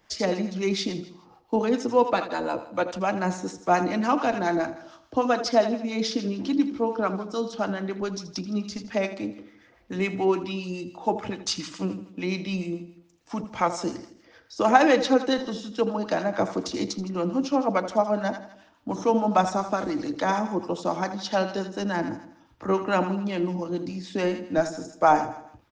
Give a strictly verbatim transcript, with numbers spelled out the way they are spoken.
alleviation hore se bo patala batho ba nasespan. And how ka nana poverty alleviation ke di program tse o tshwanang le bo di dignity pack le bo di cooperative le di food parcel. So ha be tšhelete tlo sutse mo kana ka forty-eight million ho tshwara batho ba gona mohlomong ba safarile ka ho tloswa ha di tšhelete tsenana programming yeno hore di iswe nasespan.